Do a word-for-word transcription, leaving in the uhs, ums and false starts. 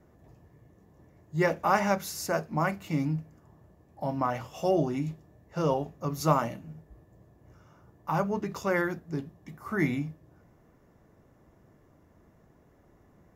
Yet I have set my king on my holy hill of Zion. I will declare the decree